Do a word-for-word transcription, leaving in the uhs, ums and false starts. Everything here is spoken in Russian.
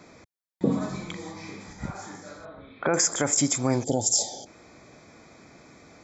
как скрафтить в майнкрафте